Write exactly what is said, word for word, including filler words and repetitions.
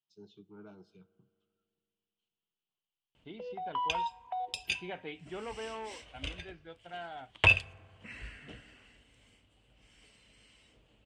en su ignorancia. Sí, sí, tal cual. Fíjate, yo lo veo también desde otra...